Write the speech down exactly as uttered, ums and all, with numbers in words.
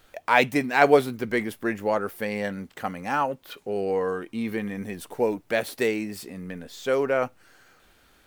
I didn't. I wasn't the biggest Bridgewater fan coming out, or even in his quote best days in Minnesota.